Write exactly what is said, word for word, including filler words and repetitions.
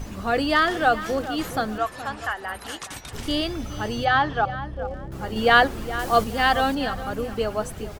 घडियाल र गोही संरक्षणका लागि केन घरियाल र घरियाल अभयारण्यहरू व्यवस्थित